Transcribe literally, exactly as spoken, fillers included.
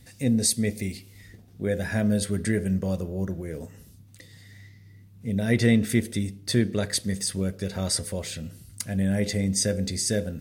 in the smithy where the hammers were driven by the water wheel. In eighteen fifty, two blacksmiths worked at Hasselfossen, and in eighteen seventy-seven,